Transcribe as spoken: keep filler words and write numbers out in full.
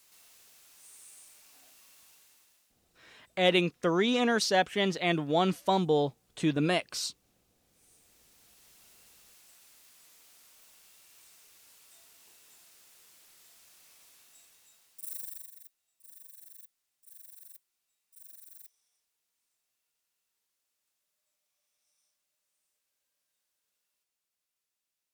adding three interceptions and one fumble to the mix.